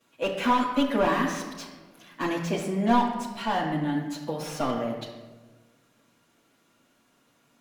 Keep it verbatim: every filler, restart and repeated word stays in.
It can't be grasped, and it is not permanent or solid.